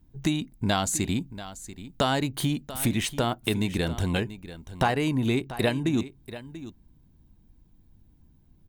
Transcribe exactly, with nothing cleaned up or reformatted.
ത്തി നാസിരി, താരിഖി ഫിരിഷ്ത എന്നീ ഗ്രന്ഥങ്ങൾ തരൈനിലെ രണ്ട് യു